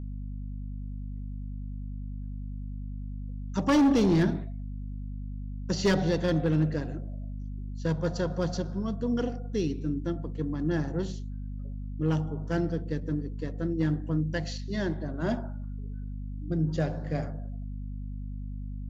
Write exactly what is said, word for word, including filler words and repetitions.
Apa intinya? Kesiapsiagaan bela negara. Sahabat-sahabat semua tuh ngerti tentang bagaimana harus melakukan kegiatan-kegiatan yang konteksnya adalah menjaga